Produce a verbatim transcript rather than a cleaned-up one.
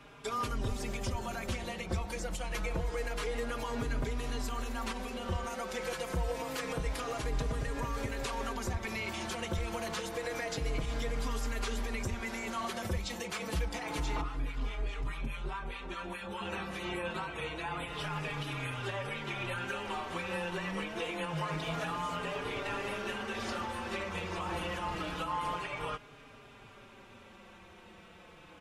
Gone, I'm losing control, but I can't let it go, cause I'm trying to get more, and I've been in the moment, I've been in the zone, and I'm moving alone. I don't pick up the phone with my family call, I've been doing it wrong, and I don't know what's happening. Trying to get what I just been imagining, getting close, and I just been examining all of the fake shit the game has been packaging. I've been keeping real, I've been doing what I feel, I've been out here trying to kill every beat under my will, everything I'm working on, every night another song, they've been quiet all alone.